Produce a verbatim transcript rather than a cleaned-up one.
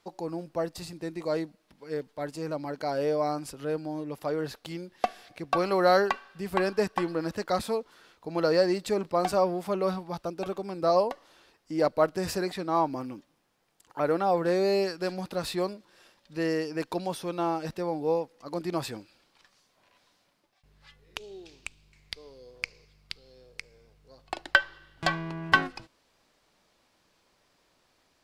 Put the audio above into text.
con un parche sintético. Hay eh, parches de la marca Evans, Remo, los Fiber Skin, que pueden lograr diferentes timbres. En este caso, como le había dicho, el panza búfalo es bastante recomendado y aparte es seleccionado a mano. Haré una breve demostración de, de cómo suena este bongo a continuación.